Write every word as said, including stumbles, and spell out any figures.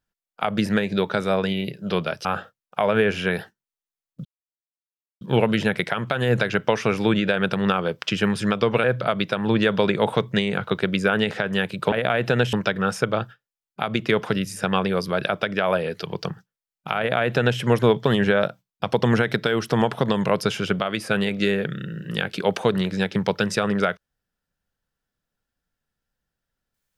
aby sme ich dokázali dodať. A, ale vieš, že urobíš nejaké kampane, takže pošleš ľudí, dajme tomu na web. Čiže musíš mať dobrý web, aby tam ľudia boli ochotní ako keby zanechať nejaký aj, aj ten ešte tak na seba, aby tí obchodníci sa mali ozvať a tak ďalej je to potom. Aj, aj ten ešte možno doplním, že a potom už aj keď to je už v tom obchodnom procese, že baví sa niekde nejaký obchodník s nejakým potenciálnym zákazníkom,